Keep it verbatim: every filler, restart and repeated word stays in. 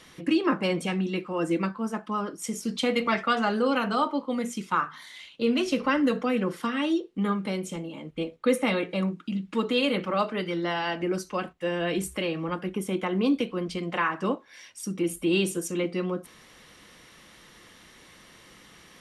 Prima pensi a mille cose, ma cosa può se succede qualcosa allora dopo come si fa? E invece quando poi lo fai non pensi a niente. Questo è è un il potere proprio del dello sport eh, estremo, no, perché sei talmente concentrato su te stesso, sulle tue emo